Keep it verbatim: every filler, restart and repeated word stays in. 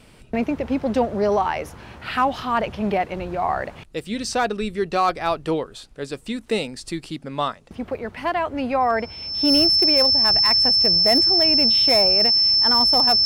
And I think that people don't realize how hot it can get in a yard. If you decide to leave your dog outdoors, there's a few things to keep in mind. If you put your pet out in the yard, he needs to be able to have access to ventilated shade and also have